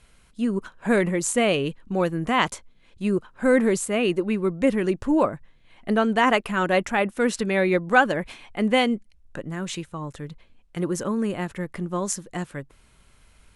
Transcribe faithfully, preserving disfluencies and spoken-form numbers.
You heard her say more than that. You heard her say that we were bitterly poor, and on that account I tried first to marry your brother, and then—" But now she faltered, and it was only after a convulsive effort